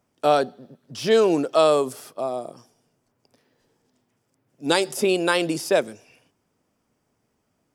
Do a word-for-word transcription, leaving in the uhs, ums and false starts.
uh, June of uh, nineteen ninety-seven.